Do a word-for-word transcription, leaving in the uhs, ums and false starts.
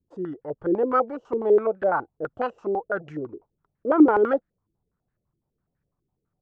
ti ɔpanim abosome no da ɛtɔ so aduonu. Me maame